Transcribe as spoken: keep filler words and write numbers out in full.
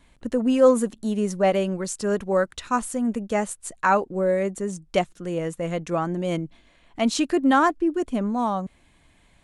but the wheels of Edie's wedding were still at work, tossing the guests outwards as deftly as they had drawn them in, and she could not be with him long.